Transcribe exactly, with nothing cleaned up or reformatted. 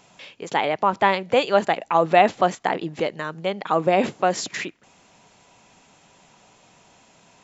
it's like at that point of time then it was like our very first time in Vietnam then our very first trip